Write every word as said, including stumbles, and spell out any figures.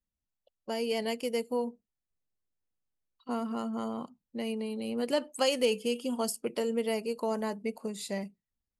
वही है ना कि देखो। हाँ हाँ हाँ। नहीं नहीं नहीं, मतलब वही देखिए कि हॉस्पिटल में रह के कौन आदमी खुश है।